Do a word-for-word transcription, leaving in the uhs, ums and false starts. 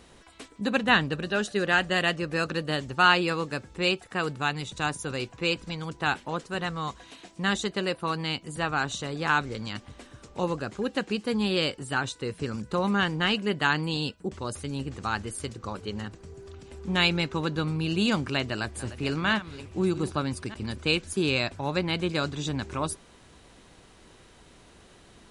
Dobar dan, dobrodošli u Rada Radio Beograda dva i ovoga petka u dvanaest časova i pet minuta otvaramo naše telefone za vaše javljanja. Ovoga puta pitanje je zašto je film Toma najgledaniji u posljednjih dvadeset godina. Naime, povodom milion gledalaca filma u Jugoslovenskoj kinoteci je ove nedelje održana proslava